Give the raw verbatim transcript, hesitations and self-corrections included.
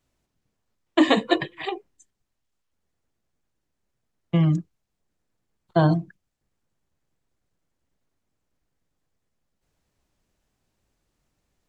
응, 어,